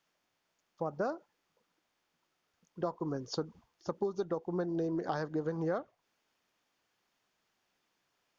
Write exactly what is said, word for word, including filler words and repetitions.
for the document. So suppose the document name I have given here,